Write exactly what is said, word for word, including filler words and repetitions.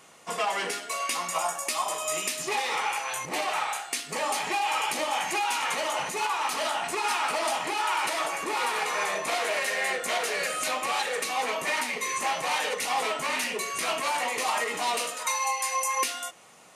Sorry. I'm about all of these. Yeah. Yeah. Yeah. Yeah. Yeah. Yeah. Yeah. Dirty. Somebody call a baby. Somebody call a baby. Somebody call a baby.